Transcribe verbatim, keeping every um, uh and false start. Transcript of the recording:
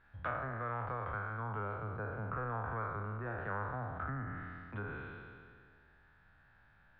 Patrick Valentin, c'est le nom de l'association Plein Emploi Solidaire qui recense plus de